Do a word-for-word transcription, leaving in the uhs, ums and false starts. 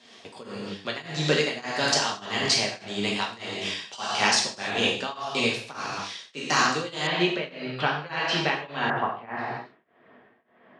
คนมานั่งยิ้มไปด้วยกันได้ก็จะเอามานั่งแชร์แบบนี้นะครับในพอดแคสต์ของแบงค์เองก็เองฝากติดตามด้วยนะนี่เป็นครั้งแรกที่แบงค์มาพอดแคสต์